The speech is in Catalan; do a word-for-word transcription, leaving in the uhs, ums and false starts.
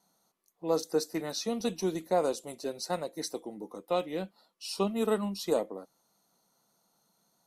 Les destinacions adjudicades mitjançant aquesta convocatòria són irrenunciables.